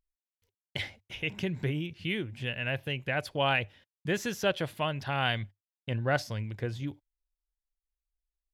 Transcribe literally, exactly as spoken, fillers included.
it can be huge. And I think that's why this is such a fun time in wrestling, because you